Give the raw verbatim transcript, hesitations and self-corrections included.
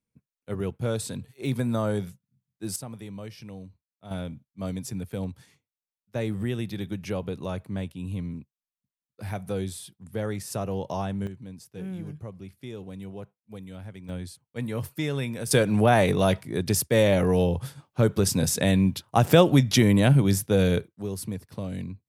a real person, even though there's some of the emotional um, moments in the film. They really did a good job at like making him have those very subtle eye movements that mm. you would probably feel when you're what when you're having those when you're feeling a certain way, like despair or hopelessness. And I felt with Junior, who is the Will Smith clone,